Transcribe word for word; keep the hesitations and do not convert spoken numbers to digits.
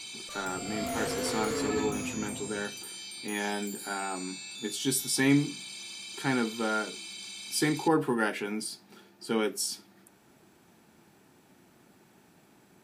uh, main parts of the song, so a little instrumental there. And um, it's just the same kind of, uh, same chord progressions, so it's